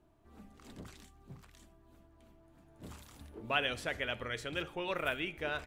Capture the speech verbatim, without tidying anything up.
Vale, o sea que la progresión del juego radica